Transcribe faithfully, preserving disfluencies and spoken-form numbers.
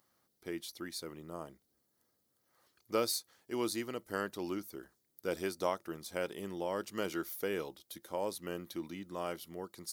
page three seventy-nine. Thus, it was even apparent to Luther that his doctrines had in large measure failed to cause men to lead lives more consistent